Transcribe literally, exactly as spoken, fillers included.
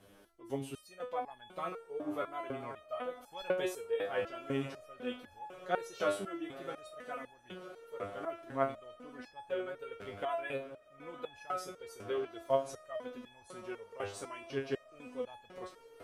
Vom susține parlamentar o guvernare minoritară, fără P S D, aici nu e niciun fel de echivoc, care să-și asume obiective despre care am vorbit, fără penal, primat de două tururi și toate elementele prin care nu dăm șansă P S D-ului de fapt să capete din nou sânge în obraj și să mai încerce încă o dată prostul.